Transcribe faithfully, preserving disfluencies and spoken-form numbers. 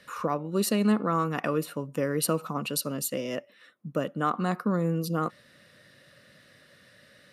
Probably saying that wrong. I always feel very self-conscious when I say it, but not macaroons, not